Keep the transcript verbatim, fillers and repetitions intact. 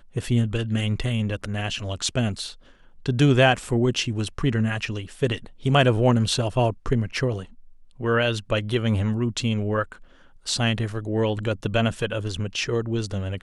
if he had been maintained at the national expense, to do that for which he was preternaturally fitted. He might have worn himself out prematurely, whereas by giving him routine work, the scientific world got the benefit of his matured wisdom and